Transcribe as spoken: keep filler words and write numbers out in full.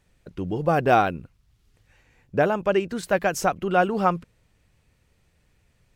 tubuh badan. Dalam pada itu, setakat Sabtu lalu, hampir